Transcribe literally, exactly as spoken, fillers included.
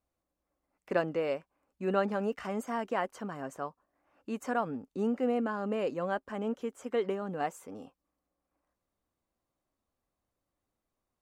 그런데 윤원형이 간사하게 아첨하여서 이처럼 임금의 마음에 영합하는 계책을 내어놓았으니